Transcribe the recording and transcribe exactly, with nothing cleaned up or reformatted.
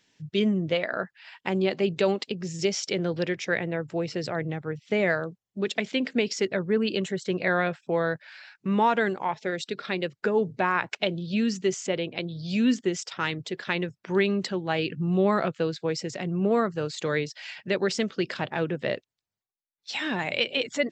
been there, and yet they don't exist in the literature and their voices are never there, which I think makes it a really interesting era for modern authors to kind of go back and use this setting and use this time to kind of bring to light more of those voices and more of those stories that were simply cut out of it. Yeah, it, it's an